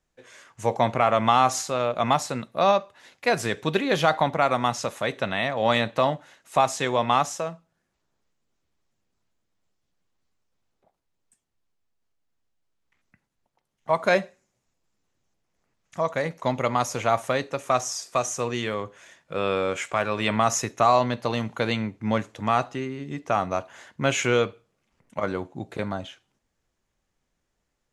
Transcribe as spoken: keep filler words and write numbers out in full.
Vou comprar a massa, a massa, ah, quer dizer, poderia já comprar a massa feita, né? Ou então faço eu a massa. Ok, ok, compro a massa já feita, faço, faço ali, eu, eh, espalho ali a massa e tal, meto ali um bocadinho de molho de tomate e está a andar. Mas, eh, olha, o, o que é mais?